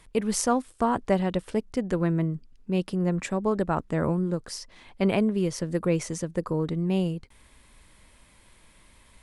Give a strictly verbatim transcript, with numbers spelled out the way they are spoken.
It was self-thought that had afflicted the women, making them troubled about their own looks and envious of the graces of the Golden Maid.